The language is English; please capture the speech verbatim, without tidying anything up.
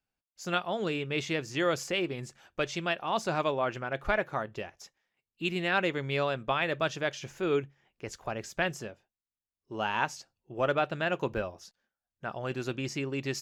So not only may she have zero savings, but she might also have a large amount of credit card debt. Eating out every meal and buying a bunch of extra food gets quite expensive. Last, what about the medical bills? Not only does obesity lead to